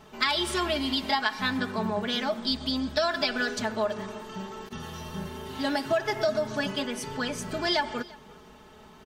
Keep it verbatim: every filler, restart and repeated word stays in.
Ahí sobreviví trabajando como obrero y pintor de brocha gorda. Lo mejor de todo fue que después tuve la oportunidad